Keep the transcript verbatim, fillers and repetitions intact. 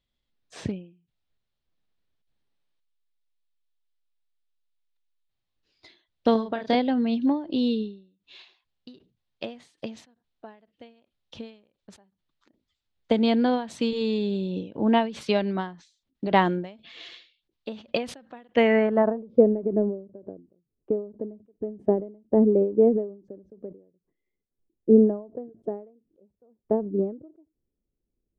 Sí. Todo parte de lo mismo y, y es esa parte que, o sea, teniendo así una visión más grande, es esa parte de la religión la que no me gusta tanto, que vos tenés que pensar en estas leyes de un ser superior y no pensar en que esto está bien porque